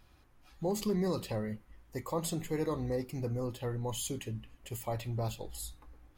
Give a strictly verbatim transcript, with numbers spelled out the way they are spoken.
Mostly military, they concentrated on making the military more suited to fighting battles.